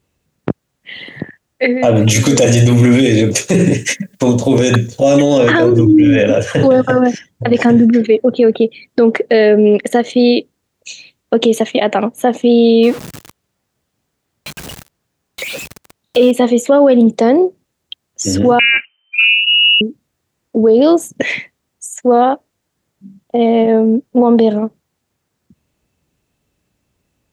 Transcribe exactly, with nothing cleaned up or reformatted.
Euh... Ah, mais du coup, t'as dit W. Faut trouver trois noms avec ah, un W, là. Ouais, ouais, ouais. Avec un W. Ok, ok. Donc, euh, ça fait... Ok, ça fait... Attends. Ça fait... Et ça fait soit Wellington, soit mm-hmm. Wales, soit euh, Wambérin.